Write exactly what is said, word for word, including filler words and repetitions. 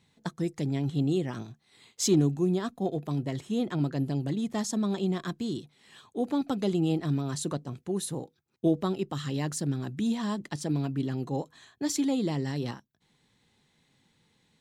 Ako'y kanyang hinirang. Sinugo niya ako upang dalhin ang magandang balita sa mga inaapi, upang pagalingin ang mga sugatang puso, upang ipahayag sa mga bihag at sa mga bilanggo na sila'y lalaya.